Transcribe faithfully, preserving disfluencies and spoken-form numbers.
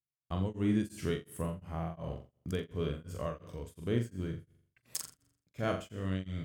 I'm gonna read it straight from how they put it in this article. So basically, capturing